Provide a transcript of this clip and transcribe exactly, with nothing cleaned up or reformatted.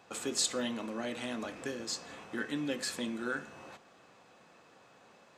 the fifth string on the right hand like this, your index finger